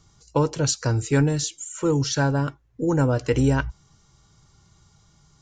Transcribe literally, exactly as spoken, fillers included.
Otras canciones fue usada una batería